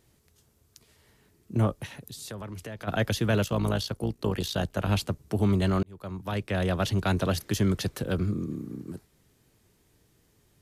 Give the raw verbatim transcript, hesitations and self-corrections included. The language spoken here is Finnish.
No se on varmasti aika, aika syvällä suomalaisessa kulttuurissa, että rahasta puhuminen on hiukan vaikeaa ja varsinkaan tällaiset kysymykset äm,